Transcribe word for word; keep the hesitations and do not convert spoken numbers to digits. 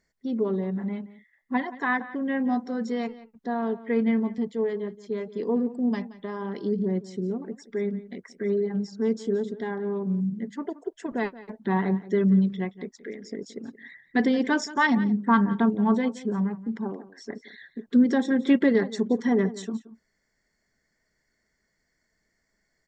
কি বলে মানে, হয় না কার্টুনের মতো যে একটা ট্রেনের মধ্যে চড়ে যাচ্ছি আর কি, ওরকম একটা ই হয়েছিল, এক্সপেরিয়েন্স হয়েছিল। সেটা আরো উম, ছোট, খুব ছোট একটা এক দেড় মিনিটের একটা এক্সপিরিয়েন্স হয়েছিল, but it was fine fun, এটা মজাই ছিল, আমার খুব ভালো লাগছে। তুমি তো আসলে ট্রিপে যাচ্ছো, কোথায় যাচ্ছো?